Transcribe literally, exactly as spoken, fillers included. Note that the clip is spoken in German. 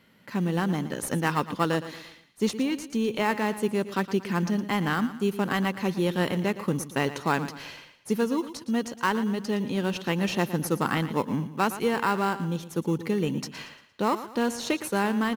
Camila Mendes in der Hauptrolle. Sie spielt die ehrgeizige Praktikantin Anna, die von einer Karriere in der Kunstwelt träumt. Sie versucht mit allen Mitteln, ihre strenge Chefin zu beeindrucken, was ihr aber nicht so gut gelingt. Doch das Schicksal meint